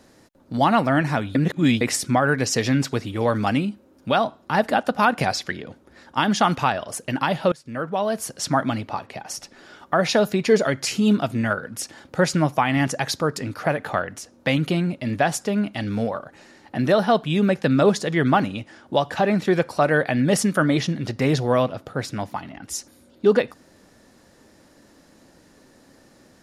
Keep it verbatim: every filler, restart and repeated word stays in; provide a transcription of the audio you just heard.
Want to learn how you make smarter decisions with your money? Well, I've got the podcast for you. I'm Sean Pyles, and I host NerdWallet's Smart Money Podcast. Our show features our team of nerds, personal finance experts in credit cards, banking, investing, and more. And they'll help you make the most of your money while cutting through the clutter and misinformation in today's world of personal finance. You'll get